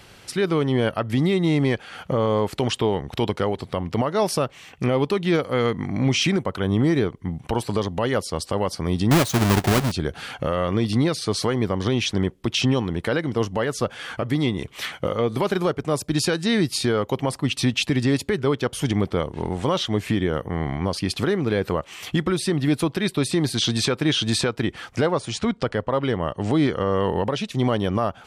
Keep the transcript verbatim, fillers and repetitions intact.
Следованиями, обвинениями э, в том, что кто-то кого-то там домогался. В итоге э, мужчины, по крайней мере, просто даже боятся оставаться наедине, особенно руководители, э, наедине со своими там женщинами, подчиненными коллегами, потому что боятся обвинений. два три два пятнадцать пятьдесят девять, код Москвы четыре девять пять. Давайте обсудим это в нашем эфире. У нас есть время для этого. И плюс семь девятьсот три сто семьдесят шестьдесят три шестьдесят три. Для вас существует такая проблема? Вы э, обращайте внимание на